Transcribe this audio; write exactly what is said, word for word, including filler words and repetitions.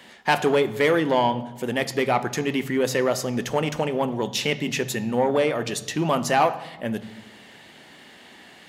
have to wait very long for the next big opportunity for U S A Wrestling. The twenty twenty-one World Championships in Norway are just two months out, and the